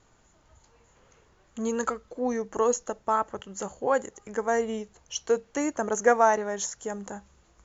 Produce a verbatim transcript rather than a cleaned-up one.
ни на какую просто папа тут заходит и говорит что ты там разговариваешь с кем то